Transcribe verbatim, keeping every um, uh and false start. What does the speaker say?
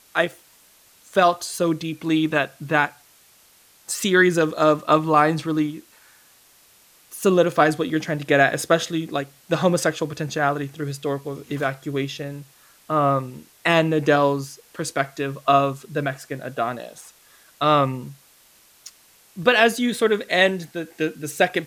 I felt so deeply that that series of, of, of lines really solidifies what you're trying to get at, especially like the homosexual potentiality through historical evacuation, um, and Nadell's perspective of the Mexican Adonis. Um, but as you sort of end the, the, the second